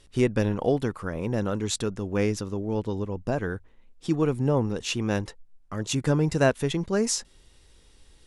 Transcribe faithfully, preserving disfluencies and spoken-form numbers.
he had been an older crane and understood the ways of the world a little better, he would have known that she meant, "Aren't you coming to that fishing place?"